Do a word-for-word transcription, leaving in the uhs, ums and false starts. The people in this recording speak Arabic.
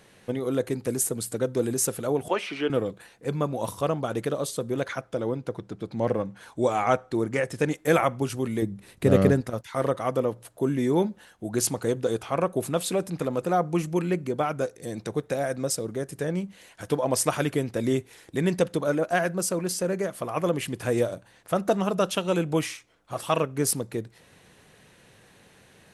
من يقول لك انت لسه مستجد ولا لسه في الاول، خش جنرال. اما مؤخرا بعد كده اصلا بيقول لك حتى لو انت كنت بتتمرن وقعدت ورجعت تاني، العب بوش بول ليج، كده كده اه. انت هتحرك عضله في كل يوم، وجسمك هيبدا يتحرك. وفي نفس الوقت انت لما تلعب بوش بول ليج بعد انت كنت قاعد مثلا ورجعت تاني، هتبقى مصلحه ليك انت. ليه؟ لان انت بتبقى قاعد مثلا ولسه راجع، فالعضله مش متهيئه، فانت النهارده هتشغل البوش، هتحرك جسمك كده.